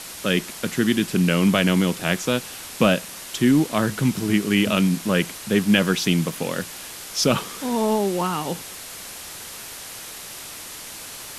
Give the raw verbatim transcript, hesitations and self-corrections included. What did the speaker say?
like attributed to known binomial taxa, but two are completely un like they've never seen before. So. Oh wow.